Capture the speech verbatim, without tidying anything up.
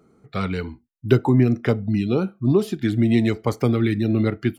Далее. Документ Кабмина вносит изменения в постановление номер пятьсот